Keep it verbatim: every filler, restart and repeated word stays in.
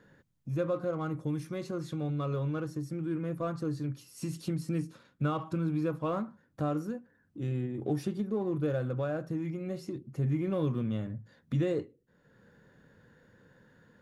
Size bakarım, hani konuşmaya çalışırım onlarla. Onlara sesimi duyurmaya falan çalışırım. Ki siz kimsiniz? Ne yaptınız bize falan tarzı. Ee, o şekilde olurdu herhalde. Bayağı tedirginleştir tedirgin olurdum yani. Bir de